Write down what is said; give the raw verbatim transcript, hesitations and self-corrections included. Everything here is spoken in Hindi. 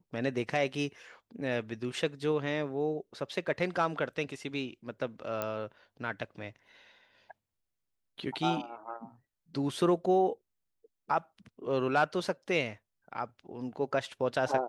मैंने देखा है कि अ, विदूषक जो हैं वो सबसे कठिन काम करते हैं किसी भी मतलब अ, नाटक में, क्योंकि हाँ हाँ। दूसरों को आप रुला तो सकते हैं, आप उनको कष्ट पहुंचा हाँ